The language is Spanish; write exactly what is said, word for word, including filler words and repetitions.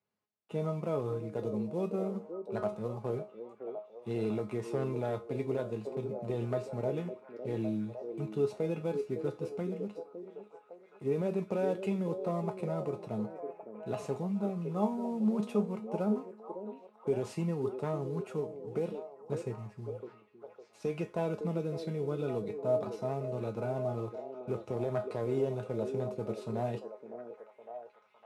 que he nombrado, El gato con botas, la parte dos, eh, lo que son las películas del, del Miles Morales, el Into the Spider-Verse y Across the Spider-Verse. Y de media temporada de Arcane me gustaba más que nada por trama. La segunda no mucho por trama, pero sí me gustaba mucho ver la serie. ¿Sí? Sé que estaba prestando la atención igual a lo que estaba pasando, la trama, los, los problemas que había en la relación entre personajes.